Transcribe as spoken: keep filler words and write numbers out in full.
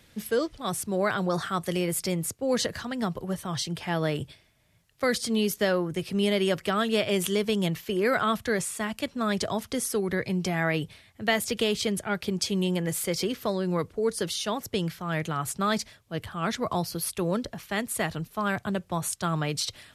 Full plus more, and we'll have the latest in sport coming up with Oisín Kelly. First news though, the community of Gallia is living in fear after a second night of disorder in Derry. Investigations are continuing in the city following reports of shots being fired last night, while cars were also stormed, a fence set on fire and a bus damaged.